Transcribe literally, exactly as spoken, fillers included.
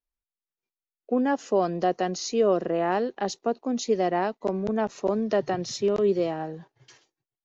Una font de tensió real es pot considerar com una font de tensió ideal.